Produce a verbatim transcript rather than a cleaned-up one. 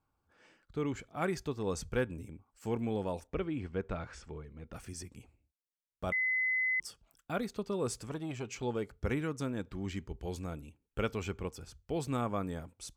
ktorú už Aristoteles pred ním formuloval v prvých vetách svojej metafyziky. Aristoteles tvrdí, že človek prirodzene túži po poznaní, pretože proces poznávania